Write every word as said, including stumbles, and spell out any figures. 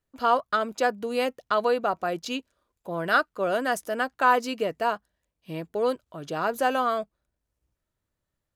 भाव आमच्या दुयेंत आवय बापायची कोणाक कळनासतना काळजी घेता हें पळोवन अजाप जालों हांव.